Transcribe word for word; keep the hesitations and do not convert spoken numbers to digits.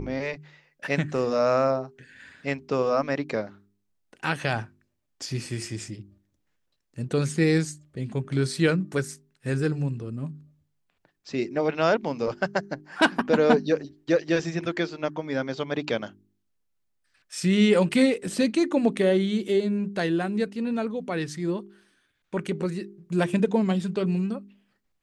come en toda, en toda América. Ajá. Sí, sí, sí, sí. Entonces, en conclusión, pues es del mundo, ¿no? Sí, no, pero no del mundo. Pero yo, yo, yo sí siento que es una comida mesoamericana. Sí, aunque sé que como que ahí en Tailandia tienen algo parecido, porque pues la gente come maíz en todo el mundo.